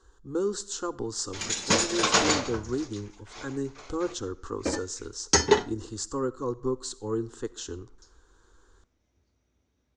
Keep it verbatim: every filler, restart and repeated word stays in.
Most troublesome had always been the reading of any torture processes in historical books or in fiction.